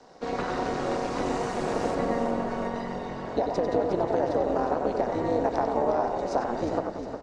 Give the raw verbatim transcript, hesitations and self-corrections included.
อยากเชิญชวนพี่น้องประชาชนมารับบริการที่นี่นะครับเพราะว่าสถานที่